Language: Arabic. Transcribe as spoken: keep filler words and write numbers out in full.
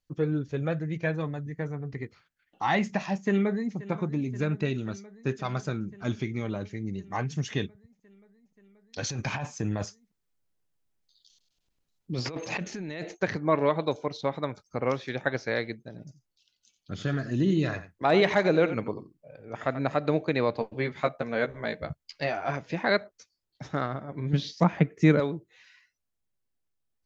في ال- في الماده دي كذا والماده دي كذا، فانت كده عايز تحسن الماده دي فبتاخد الاكزام تاني، مثلا تدفع مثلا ألف جنيه ولا ألفين جنيه، ما عنديش مشكله عشان تحسن مثلا. بالظبط، حته ان هي تتاخد مره واحده وفرصه واحده ما تتكررش، دي حاجه سيئه جدا يعني. عشان ما- ليه يعني؟ مع اي حاجه ليرنبل، حد ان حد ممكن يبقى طبيب حتى من غير ما يبقى يعني في حاجات مش صح كتير قوي.